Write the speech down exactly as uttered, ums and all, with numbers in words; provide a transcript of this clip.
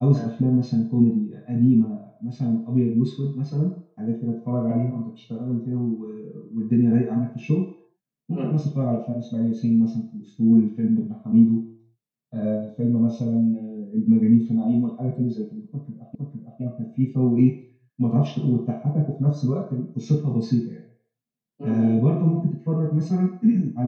عاوز افلام مثلا كوميدي قديمه، مثلا ابيض واسود، مثلا حاجات كده تتفرج عليها وانت بتشتغل كده و- والدنيا رايقه عندك في الشغل. ممكن مم. مثلا تتفرج على افلام اسماعيل ياسين مثلا في الاسطول، فيلم ابن حميدو، آه فيلم مثلا آه المجانين في نعيم، والحاجات اللي زي كده. حته افلام افلام خفيفه وايه، ما تعرفش وتضحكك، وفي نفس الوقت قصتها بسيطه يعني. آه مم. برضه ممكن تتفرج مثلا